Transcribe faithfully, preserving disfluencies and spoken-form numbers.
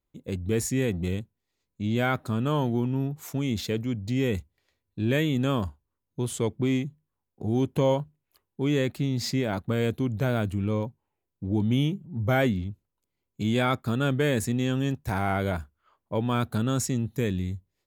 ẹ̀gbẹ́ sí ẹ̀gbẹ́. Ìyá kan náà ronú fún ìṣẹ́jú díẹ̀. Lẹ́yìn náà, ó sọ pé, òótọ́, ó yẹ kí n ṣe àpẹẹrẹ tó dára jùlọ. Wò mí báyìí. Ìyá kan náà bẹ̀rẹ̀ sí ní rìn tààrà, ọmọ kan náà sì ń tẹ̀lé.